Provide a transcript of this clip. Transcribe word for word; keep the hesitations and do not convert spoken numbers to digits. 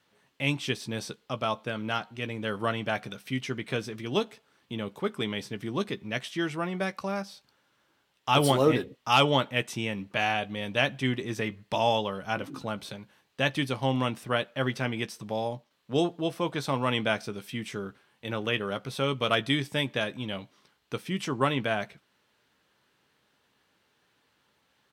anxiousness about them not getting their running back of the future. Because if you look, you know, quickly, Mason, if you look at next year's running back class, I it's want loaded. I want Etienne bad, man. That dude is a baller out of Clemson. That dude's a home run threat every time he gets the ball. We'll we'll focus on running backs of the future in a later episode, but I do think that, you know, the future running back